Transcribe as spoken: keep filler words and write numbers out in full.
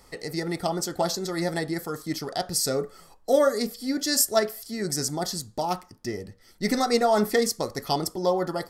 If you have any comments or questions, or you have an idea for a future episode, or if you just like Fugues as much as Bach did, you can let me know on Facebook. The comments below or direct